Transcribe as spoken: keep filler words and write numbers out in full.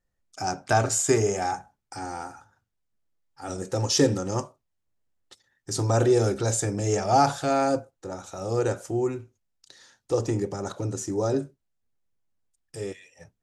adaptarse a, a, a donde estamos yendo, ¿no? Es un barrio de clase media baja, trabajadora, full, todos tienen que pagar las cuentas igual. eh,